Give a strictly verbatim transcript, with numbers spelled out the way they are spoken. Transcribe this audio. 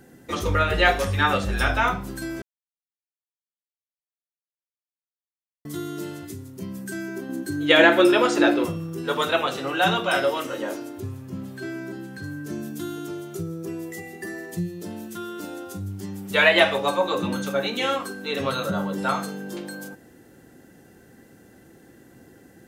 Hemos comprado ya cocinados en lata. Y ahora pondremos el atún. Lo pondremos en un lado para luego enrollar. Y ahora ya poco a poco, con mucho cariño, le iremos dando la vuelta.